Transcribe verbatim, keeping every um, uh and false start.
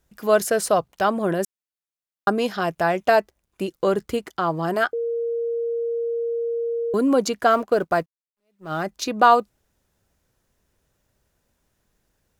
एक वर्स सोंपता म्हणसर आमी हाताळटात तीं अर्थीक आव्हानां पळोवन म्हजी काम करपाची उमेद मात्शी बावता.